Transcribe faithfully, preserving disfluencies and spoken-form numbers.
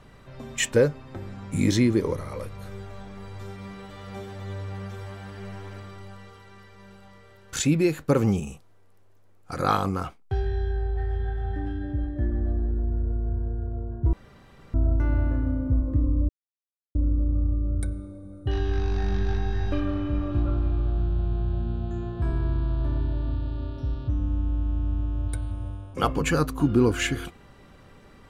Čte Jiří Vyorálek. Příběh první. Rána. Na počátku bylo všechno